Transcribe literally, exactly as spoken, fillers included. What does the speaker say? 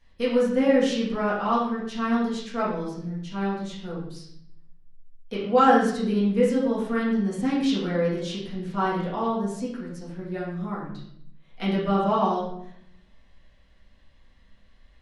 It was there she brought all her childish troubles and her childish hopes. It was to the invisible friend in the sanctuary that she confided all the secrets of her young heart. And above all,